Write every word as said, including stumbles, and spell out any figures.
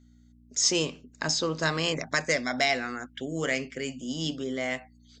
Sì, assolutamente. A parte, vabbè, la natura è incredibile.